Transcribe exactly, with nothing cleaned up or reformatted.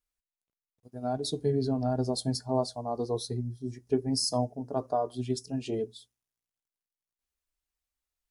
Coordenar e supervisionar as ações relacionadas aos serviços de prevenção contratados de estrangeiros.